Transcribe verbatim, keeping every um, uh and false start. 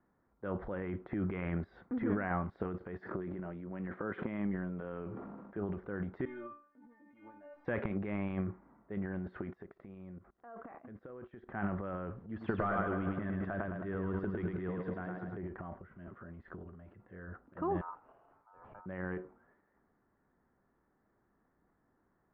they'll play two games, two mm-hmm. rounds. So it's basically, you know, you win your first game, you're in the field of thirty-two. If you win that second game, then you're in the Sweet sixteen. Okay. And so it's just kind of a, you survive the weekend type of deal. It's a big deal. It's a nice, a big accomplishment for any school to make it there. Cool. And then there it